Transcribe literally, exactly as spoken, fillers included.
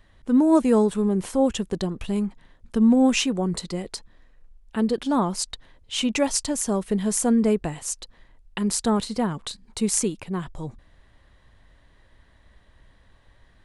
The more the old woman thought of the dumpling, the more she wanted it, and at last she dressed herself in her Sunday best and started out to seek an apple.